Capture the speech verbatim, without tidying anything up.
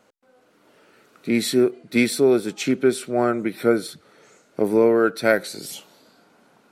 Diesel, diesel is the cheapest one because of lower taxes.